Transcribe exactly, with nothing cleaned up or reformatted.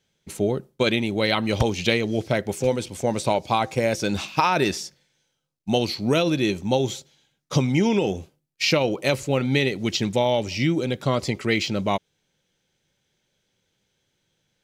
for it. But anyway, I'm your host, Jay, at Wolfpack Performance, Performance Talk Podcast, and hottest, most relative, most communal show, F one Minute, which involves you and the content creation about